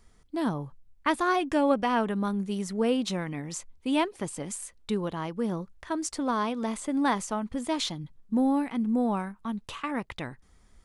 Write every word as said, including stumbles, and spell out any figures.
No. As I go about among these wage earners, the emphasis, do what I will, comes to lie less and less on possession, more and more on character.